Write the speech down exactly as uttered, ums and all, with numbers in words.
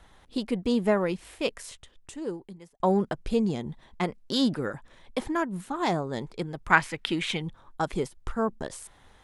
He could be very fixed, too, in his own opinion, and eager, if not violent, in the prosecution of his purpose.